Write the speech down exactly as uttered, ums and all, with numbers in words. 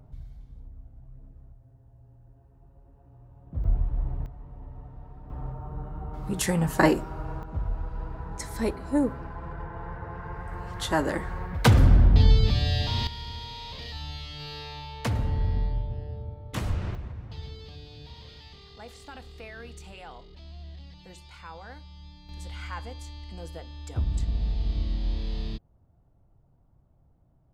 We train to fight. To fight who? Each other. Life's not a fairy tale. There's power, those that have it, and those that don't.